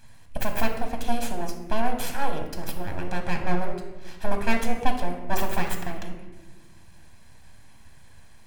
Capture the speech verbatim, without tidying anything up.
Its exemplification was very salient to Martin at that moment, and the cartoon picture was a flash painting.